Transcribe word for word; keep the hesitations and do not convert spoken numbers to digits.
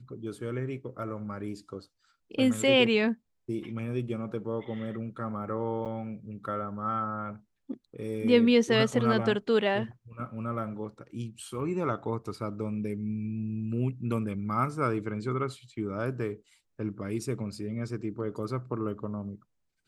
yo soy alérgico a los mariscos. ¿En imagínate serio? Que, sí, imagínate, yo no te puedo comer un camarón, un calamar, Dios eh, mío, eso debe una, ser una, una tortura. una, una langosta. Y soy de la costa, o sea, donde, mu, donde más, a diferencia de otras ciudades de, del país, se consiguen ese tipo de cosas por lo económico.